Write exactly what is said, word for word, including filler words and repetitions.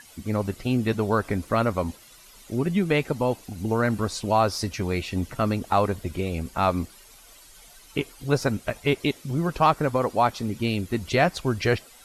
you know, the team did the work in front of him. What did you make about Laurent Brossoit's situation coming out of the game? Um, it, listen, it, it, we were talking about it watching the game. The Jets were just